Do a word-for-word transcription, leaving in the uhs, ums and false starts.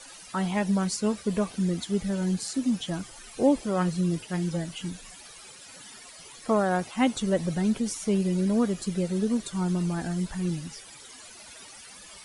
I have myself the documents with her own signature authorizing the transaction, for I've had to let the bankers see them in order to get a little time on my own payments.